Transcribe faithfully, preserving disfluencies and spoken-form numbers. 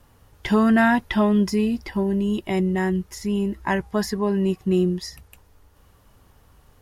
Tona, Tonzi, Toni, and Nancine are possible nicknames.